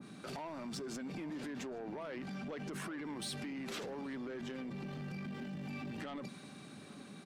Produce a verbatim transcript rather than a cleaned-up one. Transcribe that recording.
arms as an individual right, like the freedom of speech or religion, gonna